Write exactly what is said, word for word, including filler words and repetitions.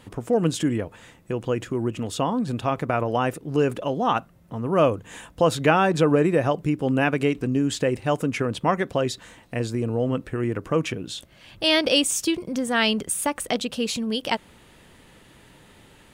Performance studio. He'll play two original songs and talk about a life lived a lot on the road. Plus, guides are ready to help people navigate the new state health insurance marketplace as the enrollment period approaches. And a student-designed sex education week at